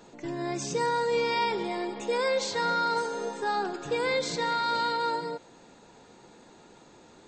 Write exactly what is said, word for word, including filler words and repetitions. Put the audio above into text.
歌向月亮天上，走天上。